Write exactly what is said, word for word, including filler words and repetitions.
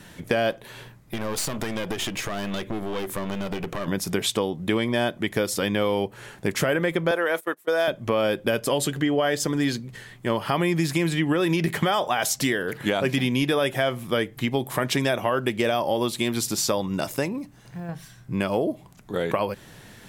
that, you know, is something that they should try and like move away from in other departments if they're still doing that, because I know they've tried to make a better effort for that, but that's also could be why some of these, you know, how many of these games did you really need to come out last year? Yeah. Like, did you need to like have like people crunching that hard to get out all those games just to sell nothing? Ugh. No. Right. Probably.